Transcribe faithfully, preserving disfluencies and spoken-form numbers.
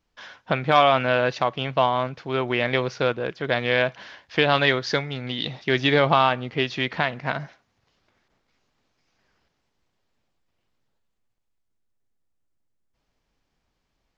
很漂亮的小平房，涂的五颜六色的，就感觉非常的有生命力。有机会的话，你可以去看一看。